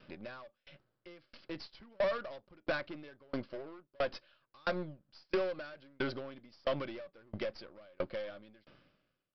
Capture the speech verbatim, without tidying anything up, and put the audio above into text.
Now, if it's too hard, I'll put it back in there going forward, but I'm still imagining there's going to be somebody out there who gets it right, okay? I mean, there's